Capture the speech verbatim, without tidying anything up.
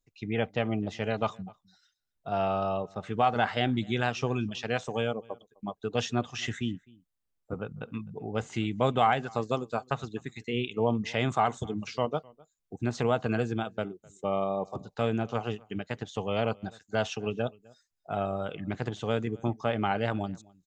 الكبيره بتعمل مشاريع ضخمه. آه ففي بعض الاحيان بيجي لها شغل المشاريع صغيره، فما بتقدرش انها تخش فيه. فب- ب- وبس برضه عايزه تظل تحتفظ بفكره ايه اللي هو مش هينفع ارفض المشروع ده، وفي نفس الوقت انا لازم اقبله. ف... فتضطر انها تروح لمكاتب صغيره تنفذ لها الشغل ده. آه المكاتب الصغيره دي بيكون قائم عليها مهندسين